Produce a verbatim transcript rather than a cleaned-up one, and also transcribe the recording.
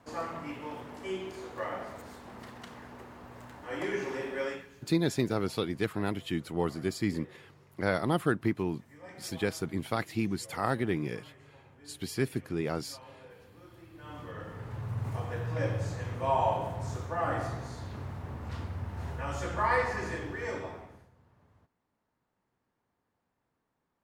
Martinez seems to have a slightly different attitude towards it this season. Uh, and I've heard people suggest that, in fact, he was targeting it specifically as... number of the clips involved surprises. Now, surprises in real life